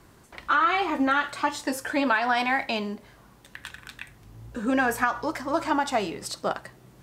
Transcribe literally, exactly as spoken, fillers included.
I have not touched this cream eyeliner in who knows how. Look, look how much I used. Look.